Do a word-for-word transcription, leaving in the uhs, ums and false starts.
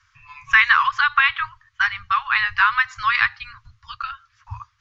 Seine Ausarbeitung sah den Bau einer damals neuartigen Hubbrücke vor.